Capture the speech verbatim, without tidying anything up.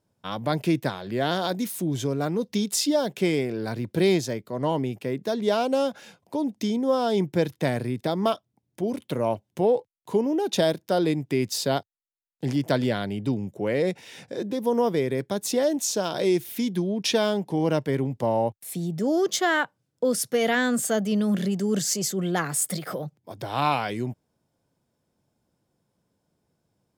A Banca Italia ha diffuso la notizia che la ripresa economica italiana continua imperterrita, ma purtroppo con una certa lentezza. Gli italiani, dunque, eh, devono avere pazienza e fiducia ancora per un po'. Fiducia o speranza di non ridursi sul lastrico? Ma dai, un